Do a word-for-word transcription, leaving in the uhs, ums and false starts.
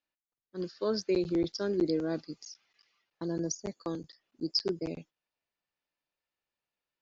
On the first day he returned with a rabbit, and on the second with two bear.